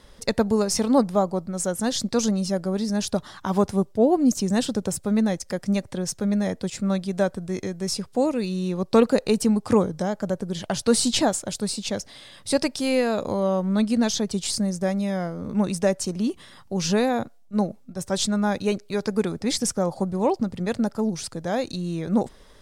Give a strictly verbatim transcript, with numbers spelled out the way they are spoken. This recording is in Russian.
Это было все равно два года назад, знаешь, тоже нельзя говорить, знаешь, что, а вот вы помните, и, знаешь, вот это вспоминать, как некоторые вспоминают очень многие даты до, до сих пор, и вот только этим и кроют, да, когда ты говоришь, а что сейчас, а что сейчас? Все-таки э, многие наши отечественные издания, ну, издатели уже... Ну, достаточно на... Я, я так говорю, вот видишь, ты сказала Hobby World, например, на Калужской, да, и, ну,